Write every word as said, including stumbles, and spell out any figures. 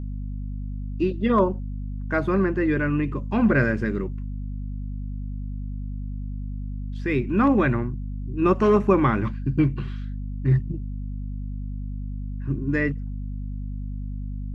Y yo, casualmente, yo era el único hombre de ese grupo. Sí, no, bueno, no todo fue malo. De